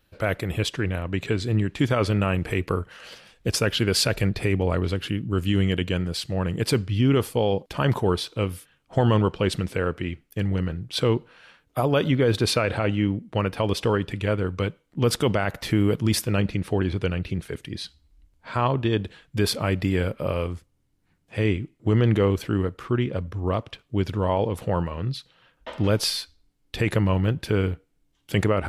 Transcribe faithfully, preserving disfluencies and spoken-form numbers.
back in history now, because in your two thousand nine paper, it's actually the second table. I was actually reviewing it again this morning. It's a beautiful time course of hormone replacement therapy in women. So I'll let you guys decide how you want to tell the story together, but let's go back to at least the nineteen forties or the nineteen fifties. How did this idea of, hey, women go through a pretty abrupt withdrawal of hormones. Let's take a moment to think about